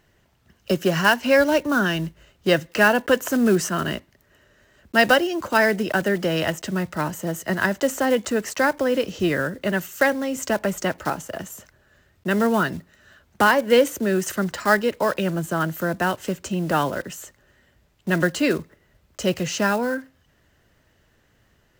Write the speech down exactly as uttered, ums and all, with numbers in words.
If you have hair like mine, you've got to put some mousse on it. My buddy inquired the other day as to my process, and I've decided to extrapolate it here in a friendly step-by-step process. Number one, buy this mousse from Target or Amazon for about fifteen dollars. Number two, take a shower.